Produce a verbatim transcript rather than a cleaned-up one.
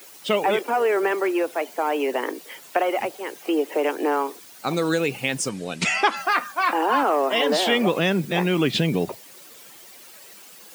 So I would probably remember you if I saw you then, but I, I can't see you, so I don't know. I'm the really handsome one. Oh, and hello. single, and, and newly single.